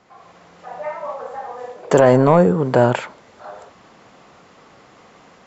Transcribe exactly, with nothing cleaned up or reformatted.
тройной удар